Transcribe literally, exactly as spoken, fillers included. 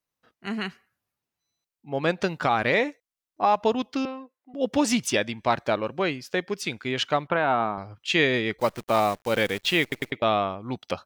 Uh-huh. Moment în care a apărut opoziția din partea lor. Băi, stai puțin, că ești cam prea... Ce e cu atâta părere? Ce e cu atâta luptă?